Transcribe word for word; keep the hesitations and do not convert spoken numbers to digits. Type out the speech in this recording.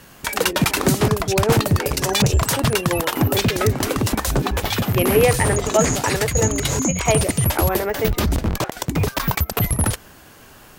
جواهم ان هم يدخلوا من جوه ممكن الناس دي يعني هي انا مش غلطه، انا مثلا مش نسيت حاجه او انا مثلا